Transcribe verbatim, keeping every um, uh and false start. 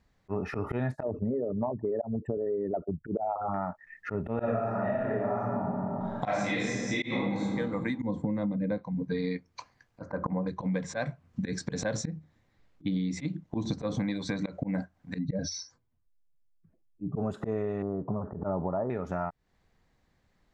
surgió en Estados Unidos, ¿no? Que era mucho de la cultura, sobre todo de la... Así es, sí, como que surgieron los ritmos, fue una manera como de, hasta como de conversar, de expresarse, y sí, justo Estados Unidos es la cuna del jazz. ¿Y cómo es que, cómo es que estaba por ahí? O sea,